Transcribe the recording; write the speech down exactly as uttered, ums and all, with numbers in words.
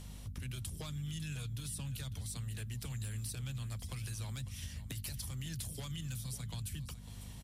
Plus de trois mille deux cents cas pour cent mille habitants il y a une semaine. On approche désormais les quatre mille, trois mille neuf cent cinquante-huit